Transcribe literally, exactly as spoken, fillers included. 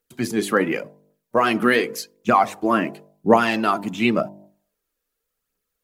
Business Radio. Brian Griggs, Josh Blank, Ryan Nakajima.